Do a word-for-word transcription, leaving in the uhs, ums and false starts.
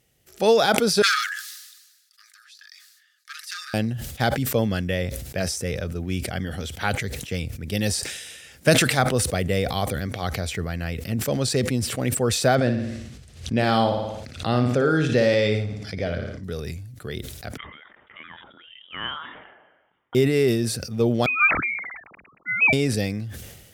full episode on Thursday. Happy Faux Monday, best day of the week. I'm your host, Patrick J. McGinnis, venture capitalist by day, author and podcaster by night, and FOMO Sapiens twenty-four seven. Now, on Thursday, I got a really great episode. It is the one amazing